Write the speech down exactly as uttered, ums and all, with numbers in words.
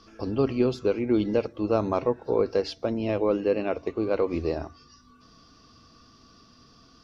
Ondorioz, berriro indartu da Maroko eta Espainia hegoaldearen arteko igarobidea.